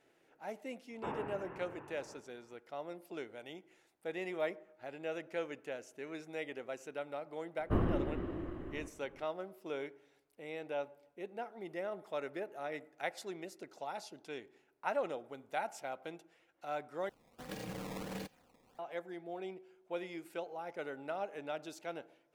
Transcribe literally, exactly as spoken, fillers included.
I think you need another COVID test. I said, it's a common flu, honey. But anyway, I had another COVID test. It was negative. I said, I'm not going back for another one. It's the common flu. And uh, it knocked me down quite a bit. I actually missed a class or two. I don't know when that's happened. Uh, growing every morning, whether you felt like it or not, and I just kind of